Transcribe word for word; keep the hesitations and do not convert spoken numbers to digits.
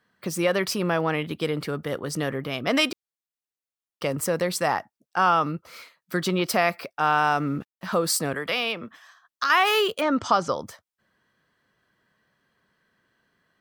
because the other team I wanted to get into a bit was Notre Dame, and they do. Again, so there's that. Um, Virginia Tech um, hosts Notre Dame. I am puzzled.